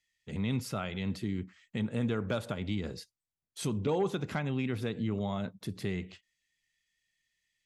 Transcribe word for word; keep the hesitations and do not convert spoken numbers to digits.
and insight into and, and their best ideas. So those are the kind of leaders that you want to take